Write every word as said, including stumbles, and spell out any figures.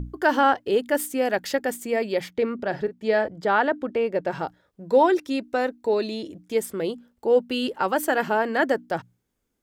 पादुकः एकस्य रक्षकस्य यष्टिं प्रहृत्य जालपुटे गतः, गोल् कीपर् कोली इत्यस्मै कोपि अवसरः न दत्तः।